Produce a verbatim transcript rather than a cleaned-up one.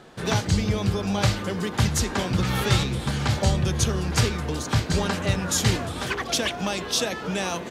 Got me on the mic and Ricky Tick on the fade. On the turntables, one and two. Check my check now.